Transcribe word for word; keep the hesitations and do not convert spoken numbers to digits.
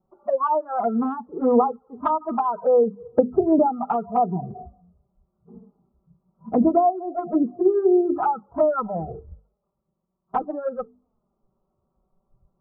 the writer of Matthew likes to talk about is the kingdom of heaven. And today we get a series of parables. I think there was a